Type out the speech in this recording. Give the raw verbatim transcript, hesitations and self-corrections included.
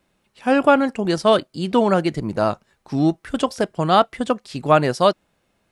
혈관을 통해서 이동을 하게 됩니다. 구 표적세포나 표적기관에서